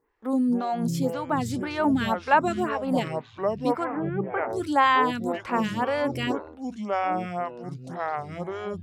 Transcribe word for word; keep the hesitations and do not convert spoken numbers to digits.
Room नं सेजौ बाजिब्रै आव माब्लाबाबो हाबैला। बेखौ जोबोद बुरला बुरथा आरो गा